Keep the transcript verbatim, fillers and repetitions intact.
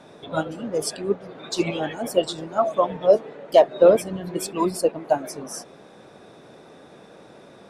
Bunny rescued Juliana Sergina from her captors in undisclosed circumstances.